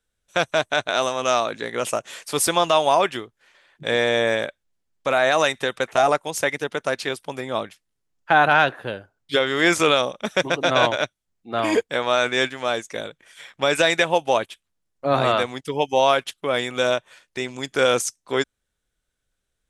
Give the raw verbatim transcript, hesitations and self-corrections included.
Ela manda áudio, é engraçado. Se você mandar um áudio, é, para ela interpretar, ela consegue interpretar e te responder em áudio. Caraca. Já viu isso ou não? Nunca- Não, não. É maneiro demais, cara. Mas ainda é robótico. Ainda é Aham. muito robótico, ainda tem muitas coisas